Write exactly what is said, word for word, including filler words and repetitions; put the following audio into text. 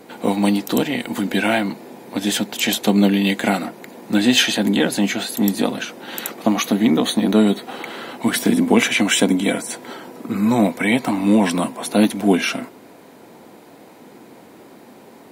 В мониторе выбираем вот здесь вот частоту обновления экрана. Но здесь шестьдесят герц, ничего с этим не сделаешь. Потому что Windows не дает выставить больше, чем шестьдесят герц. Но при этом можно поставить больше.